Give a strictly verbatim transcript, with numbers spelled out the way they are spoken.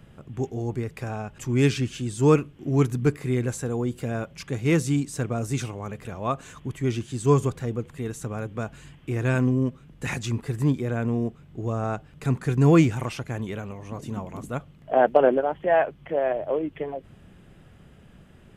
بۆ ئەوە بێت کە توێژێکی زۆر ورد بکرێ لەسەرەوەی کە چکە هێزی سەربازیش ڕەوانە کراوە و توێژێکی زۆر زۆر تایبەت بکرێت سەبارەت بە ئێران و تەحجیمکردنی ئێران و و کەمکردنەوەی هەڕەشەکانی ئێران لە ڕۆژهەڵاتی ناوەڕاستدا. بەڵێ لە ڕاستە کە ئەوەی کە